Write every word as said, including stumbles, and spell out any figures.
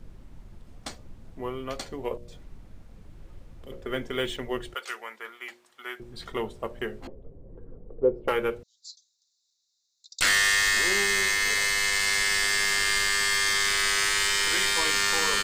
Well, not too hot. But the ventilation works better when the lid, lid is closed up here. Let's try that.